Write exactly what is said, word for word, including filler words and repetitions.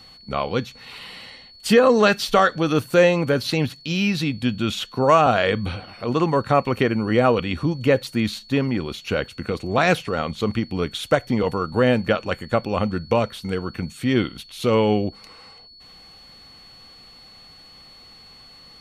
knowledge. Till, let's start with a thing that seems easy to describe, a little more complicated in reality. Who gets these stimulus checks? Because last round, some people expecting over a grand got like a couple of hundred bucks and they were confused. So